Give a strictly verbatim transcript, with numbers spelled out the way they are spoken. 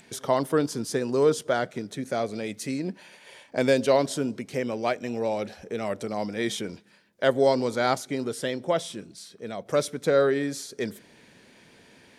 this conference in Saint Louis back in two thousand eighteen, and then Johnson became a lightning rod in our denomination. Everyone was asking the same questions in our presbyteries, in